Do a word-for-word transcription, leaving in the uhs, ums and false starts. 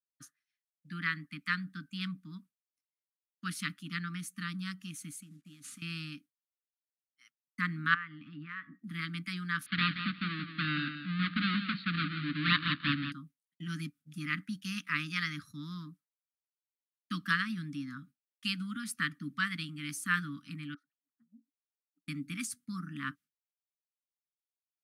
durante tanto tiempo, pues Shakira no me extraña que se sintiese tan mal. Ella, realmente hay una frase que dice, no creí que sobreviviría a tanto. Lo de Gerard Piqué a ella la dejó tocada y hundida. Qué duro estar tu padre ingresado en el hospital, te enteres por la